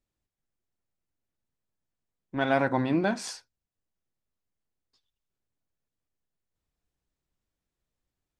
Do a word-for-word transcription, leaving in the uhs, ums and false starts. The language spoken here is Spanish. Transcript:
¿Me la recomiendas?